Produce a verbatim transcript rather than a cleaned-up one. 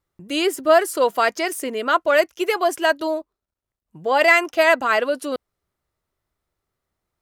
दिसभर सोफाचेर सिनेमा पळयत कितें बसला तूं? बऱ्यान खेळ भायर वचून!